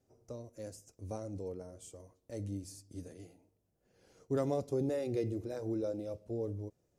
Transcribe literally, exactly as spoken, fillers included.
ezt vándorlása egész idején. Uram, attól, hogy ne engedjük lehullani a porból,